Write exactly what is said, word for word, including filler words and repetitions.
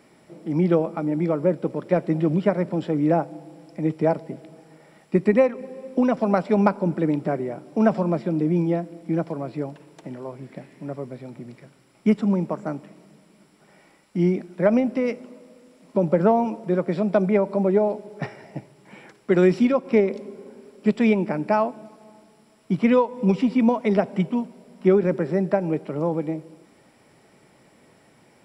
y miro a mi amigo Alberto porque ha tenido mucha responsabilidad en este arte, de tener una formación más complementaria, una formación de viña y una formación enológica, una formación química. Y esto es muy importante. Y realmente, con perdón de los que son tan viejos como yo, pero deciros que yo estoy encantado y creo muchísimo en la actitud que hoy representan nuestros jóvenes